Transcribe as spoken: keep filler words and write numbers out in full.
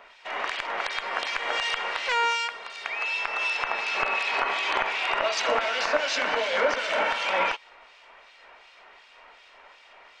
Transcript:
That's quite a refreshing for you, isn't it?